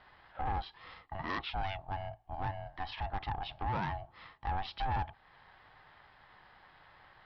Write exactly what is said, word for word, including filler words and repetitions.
Because actually, when, when the Strangleton was born, they were still